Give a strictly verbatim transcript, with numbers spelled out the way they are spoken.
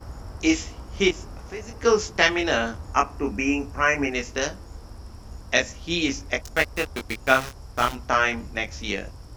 Is his physical stamina up to being prime minister, as he is expected to become sometime next year?